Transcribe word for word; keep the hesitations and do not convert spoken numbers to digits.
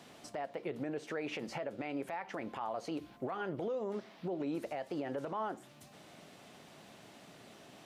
that the administration's head of manufacturing policy, Ron Bloom, will leave at the end of the month.